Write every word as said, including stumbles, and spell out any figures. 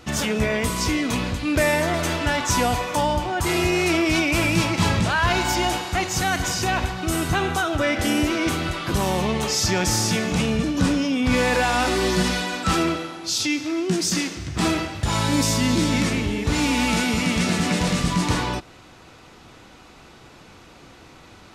情的酒要来祝福你，爱情爱恰恰，唔通放袂记，可惜身边的人，是不是不是你？